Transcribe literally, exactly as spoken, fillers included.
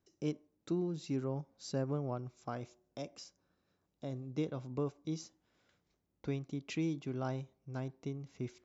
eight two Zero seven one five X and Date of birth IS twenty three July nineteen fifty